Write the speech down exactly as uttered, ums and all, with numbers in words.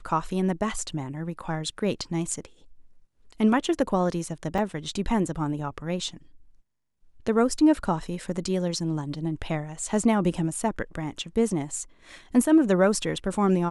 Coffee in the best manner requires great nicety, and much of the qualities of the beverage depends upon the operation. The roasting of coffee for the dealers in London and Paris has now become a separate branch of business, and some of the roasters perform the